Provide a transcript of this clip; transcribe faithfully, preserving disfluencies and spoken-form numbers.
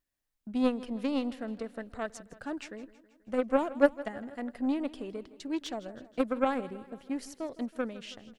Being convened from different parts of the country, they brought with them and communicated to each other a variety of useful information.